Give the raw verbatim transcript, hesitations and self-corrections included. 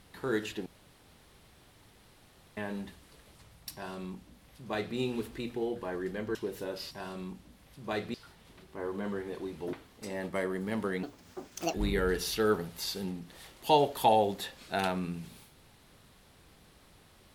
encouraged him. And um, by being with people, by remembering with us, um, by be, by remembering that we belong, and by remembering that we are his servants. And Paul called um,